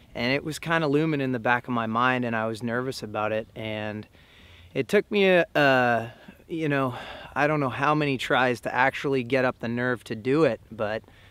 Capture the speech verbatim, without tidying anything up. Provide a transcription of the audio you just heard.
And it was kind of looming in the back of my mind, and I was nervous about it. And it took me, a, uh, you know, I don't know how many tries to actually get up the nerve to do it, but